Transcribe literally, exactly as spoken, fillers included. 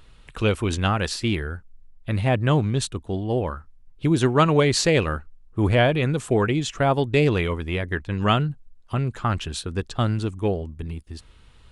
Cliff was not a seer and had no mystical lore. He was a runaway sailor who had, in the forties, traveled daily over the Egerton Run, unconscious of the tons of gold beneath his